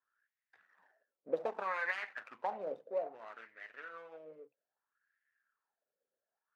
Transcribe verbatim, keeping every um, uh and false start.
Beste problemak, Akitania eskualdearen berrehun